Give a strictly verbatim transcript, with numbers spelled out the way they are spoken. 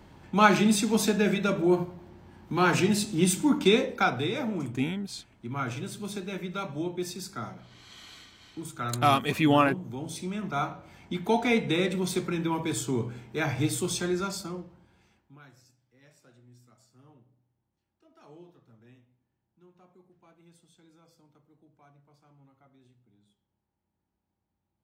Imagine se você der vida boa. Imagine se... Isso porque cadeia é ruim. Themes. Imagina se você der vida boa para esses caras. Os caras não, um, vão, wanted... vão se emendar. E qual que é a ideia de você prender uma pessoa? É a ressocialização. Mas essa administração, tanta outra também, não está preocupada em ressocialização, está preocupada em passar a mão na cabeça de preso.